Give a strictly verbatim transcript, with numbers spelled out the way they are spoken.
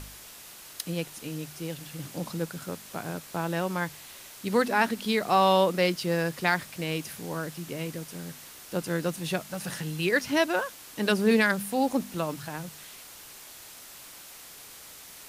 Inject, injecteren is misschien een ongelukkige pa- uh, parallel, maar je wordt eigenlijk hier al een beetje klaargekneed voor het idee dat, er, dat, er, dat, we, zo, dat we geleerd hebben en dat we nu naar een volgend plan gaan.